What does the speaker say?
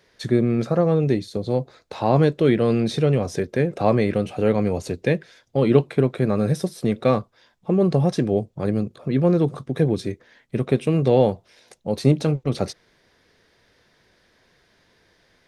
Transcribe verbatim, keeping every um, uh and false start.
지금 살아가는 데 있어서 다음에 또 이런 시련이 왔을 때, 다음에 이런 좌절감이 왔을 때, 어, 이렇게 이렇게 나는 했었으니까 한 번 더 하지 뭐, 아니면 이번에도 극복해보지. 이렇게 좀 더, 어, 진입장벽 자체